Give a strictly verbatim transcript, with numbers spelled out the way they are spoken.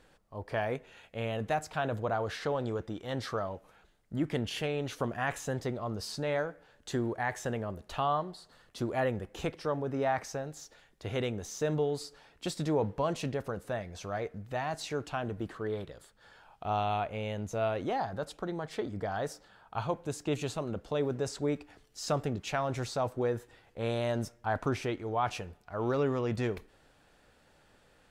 okay? And that's kind of what I was showing you at the intro. You can change from accenting on the snare to accenting on the toms, to adding the kick drum with the accents, to hitting the cymbals, just to do a bunch of different things, right? That's your time to be creative. Uh, and uh, yeah, that's pretty much it, you guys. I hope this gives you something to play with this week, something to challenge yourself with, and I appreciate you watching. I really, really do.